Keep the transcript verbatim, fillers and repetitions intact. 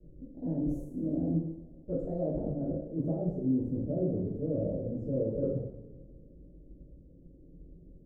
And, you know, portrayal of her is obviously this incredible girl, and so, but